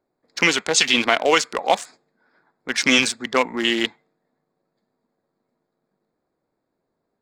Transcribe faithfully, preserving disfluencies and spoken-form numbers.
tumor suppressor genes might always be off, which means we don't we